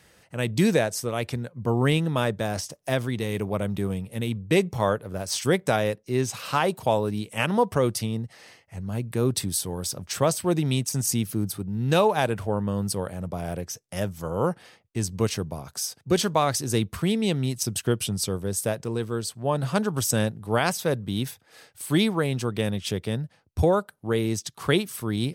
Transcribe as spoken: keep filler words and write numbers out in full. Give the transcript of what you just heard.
And I do that so that I can bring my best every day to what I'm doing. And a big part of that strict diet is high quality animal protein and my go-to source of trustworthy meats and seafoods with no added hormones or antibiotics ever is ButcherBox. ButcherBox is a premium meat subscription service that delivers one hundred percent grass-fed beef, free-range organic chicken, pork raised crate-free,